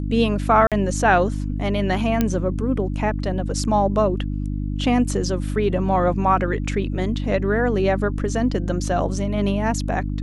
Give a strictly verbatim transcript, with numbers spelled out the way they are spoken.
Being far in the south, and in the hands of a brutal captain of a small boat, chances of freedom or of moderate treatment had rarely ever presented themselves in any aspect.